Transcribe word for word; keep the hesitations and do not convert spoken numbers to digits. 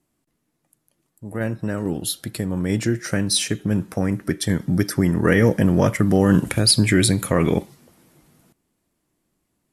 Grand Narrows became a major transshipment point between rail and waterborne passengers and cargo.